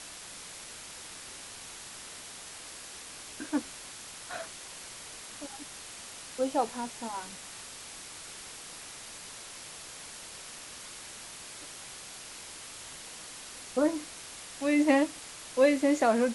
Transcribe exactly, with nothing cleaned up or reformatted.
微笑 pasta 啊。我我以前我以前小时候。